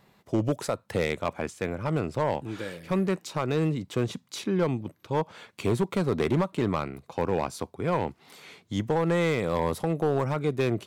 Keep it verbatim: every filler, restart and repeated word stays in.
보복 사태가 발생을 하면서 네. 현대차는 이천십칠 년부터 계속해서 내리막길만 걸어왔었고요. 이번에 어, 성공을 하게 된